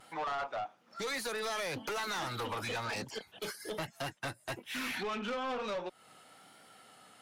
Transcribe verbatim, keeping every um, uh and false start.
Io ho visto arrivare planando praticamente. Buongiorno.